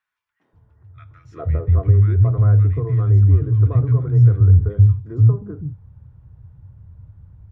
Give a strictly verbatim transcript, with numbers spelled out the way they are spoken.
නත්තල් සමයේදී පනවා ඇති කොරෝනා නීතිය ලෙසම අනුගමනය කරන ලෙස නිව් සවුත්